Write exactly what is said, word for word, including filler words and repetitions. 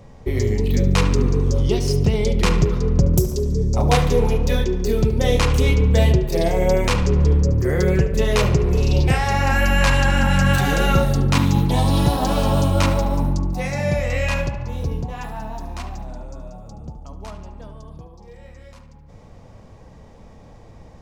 Yes, they do. What can we do to make it better? Girl, tell me now. Tell me now. Tell me now. I wanna know.